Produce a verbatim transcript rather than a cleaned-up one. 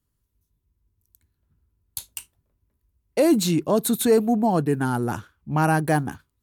E ji ọtụtụ emume ọdịnala mara Ghana.